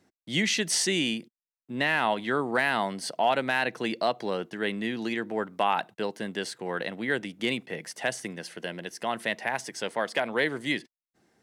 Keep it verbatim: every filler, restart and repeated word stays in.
you should see now your rounds automatically upload through a new leaderboard bot built in Discord, and we are the guinea pigs testing this for them, and it's gone fantastic so far. It's gotten rave reviews.